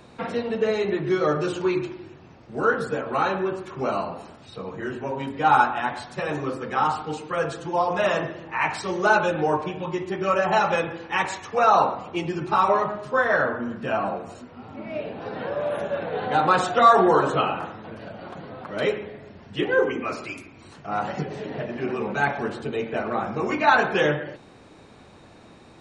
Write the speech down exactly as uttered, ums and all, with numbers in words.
Today and to do, or this week, words that rhyme with twelve. So here's what we've got. Acts ten was the gospel spreads to all men. Acts eleven, more people get to go to heaven. Acts twelve, into the power of prayer we delve. Got my Star Wars on. Right? Dinner we must eat. Uh, had to do a little backwards to make that rhyme, but we got it there.